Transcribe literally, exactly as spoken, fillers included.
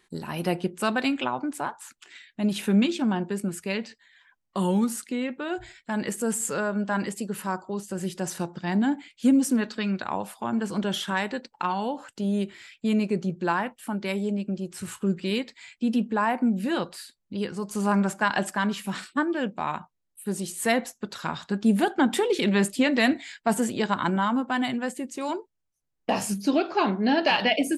Leider gibt es aber den Glaubenssatz, wenn ich für mich und mein Business Geld ausgebe, dann ist das, ähm, dann ist die Gefahr groß, dass ich das verbrenne. Hier müssen wir dringend aufräumen. Das unterscheidet auch diejenige, die bleibt, von derjenigen, die zu früh geht. Die, die bleiben wird, die sozusagen das gar, als gar nicht verhandelbar für sich selbst betrachtet, die wird natürlich investieren, denn was ist ihre Annahme bei einer Investition? Dass es zurückkommt, ne? Da, da ist es